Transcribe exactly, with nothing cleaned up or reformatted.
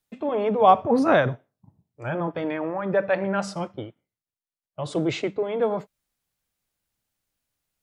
substituindo A por zero. Né? Não tem nenhuma indeterminação aqui. Então, substituindo, eu vou